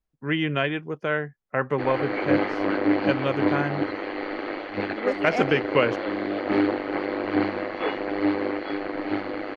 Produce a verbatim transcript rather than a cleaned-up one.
reunited with our our beloved pets at another time? With That's a big any question.